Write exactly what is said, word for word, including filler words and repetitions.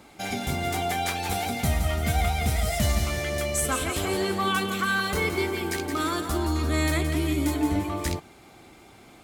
صحيح البعد حارقني ماكو غيرك يهمني